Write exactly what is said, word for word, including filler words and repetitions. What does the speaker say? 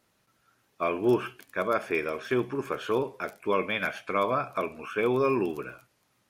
El bust que va fer del seu professor actualment es troba al Museu del Louvre.